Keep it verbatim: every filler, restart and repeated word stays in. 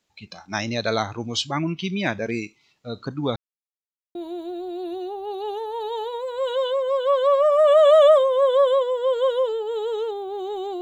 kita. Nah, ini adalah rumus bangun kimia dari uh, kedua